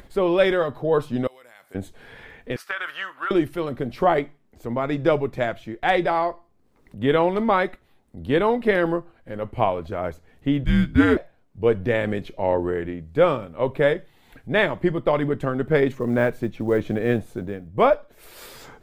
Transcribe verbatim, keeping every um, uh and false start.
So later, of course, you know what happens. Instead of you really feeling contrite, somebody double taps you. Hey, dog, get on the mic, get on camera, and apologize. He did that, but damage already done, okay? Now, people thought he would turn the page from that situation, incident, but